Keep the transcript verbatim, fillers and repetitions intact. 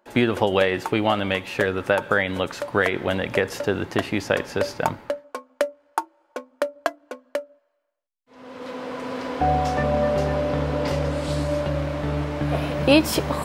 beautiful ways. We want to make sure that that brain looks great when it gets to the TissueCyte system. Each